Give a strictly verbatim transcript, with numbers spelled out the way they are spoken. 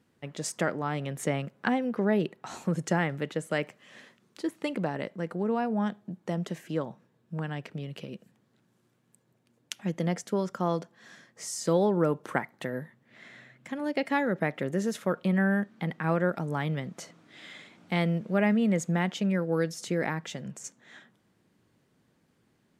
Like, just start lying and saying, I'm great all the time. But just like, just think about it. Like, what do I want them to feel when I communicate? All right, the next tool is called Solropractor. Kind of like a chiropractor. This is for inner and outer alignment. And what I mean is matching your words to your actions.